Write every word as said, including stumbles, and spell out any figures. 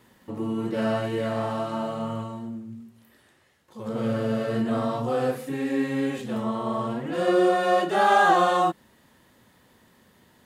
Bouddhaya. Prenant refuge dans le Dharma.